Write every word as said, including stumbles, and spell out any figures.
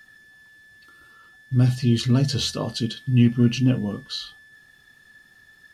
Matthews later started Newbridge Networks.